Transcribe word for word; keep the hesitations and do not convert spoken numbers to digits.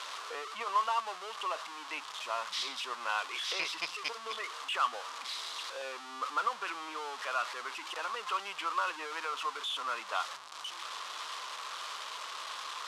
Eh, io non amo molto la timidezza nei giornali e secondo me, diciamo, ehm, ma non per un mio carattere, perché chiaramente ogni giornale deve avere la sua personalità.